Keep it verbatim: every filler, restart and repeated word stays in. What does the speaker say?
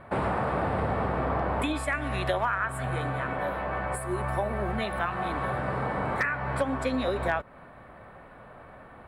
丁香鱼的话，它是远洋的，属于澎湖那方面的，它中间有一条